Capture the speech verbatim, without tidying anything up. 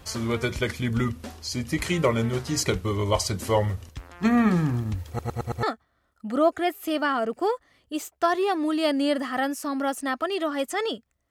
Ça doit être la clé bleue. C'est écrit dans la notice qu'elles peuvent avoir cette forme. Brokerage सेवाहरूको स्तरीय मूल्य निर्धारण संरचना पनि रहेछ नि।